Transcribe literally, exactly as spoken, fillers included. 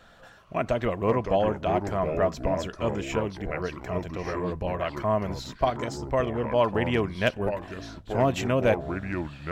I want to talk to you about rotoballer dot com, proud sponsor of the show. You do my written content over at rotoballer dot com, and this podcast is part of the Rotoballer Radio Network. So I want to let you know that